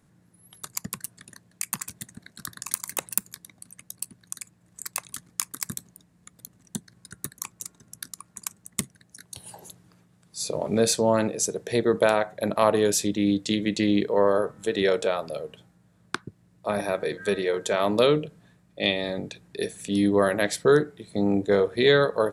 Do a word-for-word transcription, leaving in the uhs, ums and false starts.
So on this one, is it a paperback, an audio C D, D V D, or video download? I have a video download, and if you are an expert, you can go here, or